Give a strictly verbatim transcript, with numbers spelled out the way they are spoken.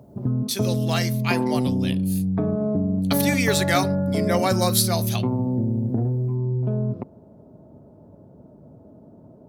to the life I want to live. A few years ago, you know I love self-help.